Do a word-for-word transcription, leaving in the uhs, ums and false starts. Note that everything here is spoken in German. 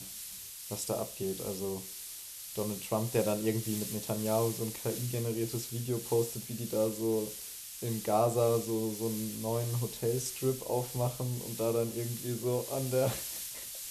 was da abgeht. Also Donald Trump, der dann irgendwie mit Netanyahu so ein K I-generiertes Video postet, wie die da so in Gaza so, so einen neuen Hotelstrip aufmachen und da dann irgendwie so an der